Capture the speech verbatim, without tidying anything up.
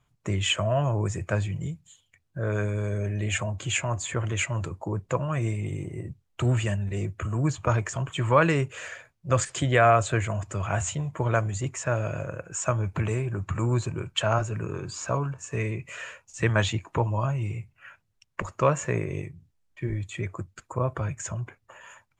des gens aux États-Unis, euh, les gens qui chantent sur les champs de coton et d'où viennent les blues, par exemple. Tu vois, les, lorsqu'il y a ce genre de racines pour la musique, ça, ça me plaît. Le blues, le jazz, le soul, c'est, c'est magique pour moi. Et pour toi, c'est, tu, tu écoutes quoi, par exemple?